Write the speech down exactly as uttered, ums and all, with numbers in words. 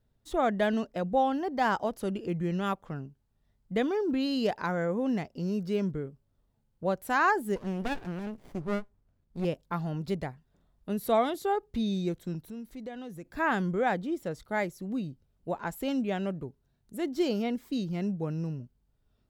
sɔre da no ɛbɔ ne da a ɔtɔ de aduonu akron. Dɛm mmerɛ yi yɛ awerɛhow na anigye mberɛ. Wɔtaa dze ngua anan si hɔ yɛ ahomgye da. Nsɔrensɔr pii yɛ tuntum fi da no dze kaa mberɛ a Jesus Christ wui wɔ asɛnnua no do dze gyee hɛn fii hɛn bɔn no mu.